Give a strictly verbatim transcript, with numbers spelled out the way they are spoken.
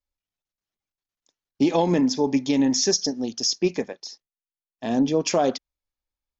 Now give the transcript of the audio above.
The omens will begin insistently to speak of it, and you'll try to